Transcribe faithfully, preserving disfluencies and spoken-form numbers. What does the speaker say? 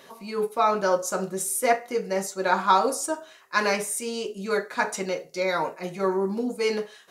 You found out some deceptiveness with a house, and I see you're cutting it down and you're removing